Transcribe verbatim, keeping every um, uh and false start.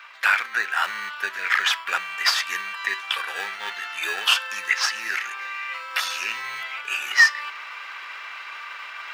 estar delante del resplandeciente trono de Dios y decir: ¿quién es